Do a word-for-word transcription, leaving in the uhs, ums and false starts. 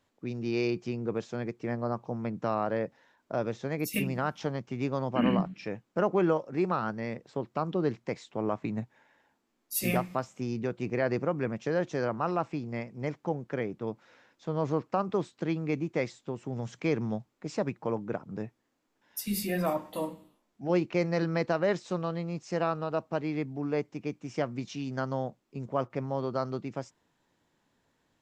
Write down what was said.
quindi hating, persone che ti vengono a commentare, eh, persone che ti Sì. minacciano e ti dicono parolacce, però quello rimane soltanto del testo alla fine. Ti dà Sì. fastidio, ti crea dei problemi, eccetera, eccetera, ma alla fine, nel concreto, sono soltanto stringhe di testo su uno schermo, che sia piccolo o grande. Sì, sì, esatto. Vuoi che nel metaverso non inizieranno ad apparire i bulletti che ti si avvicinano in qualche modo dandoti fastidio?